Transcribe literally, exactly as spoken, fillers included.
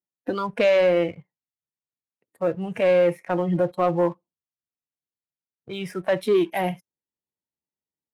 Tu não quer, tu não quer ficar longe da tua avó. Isso, tá te, é,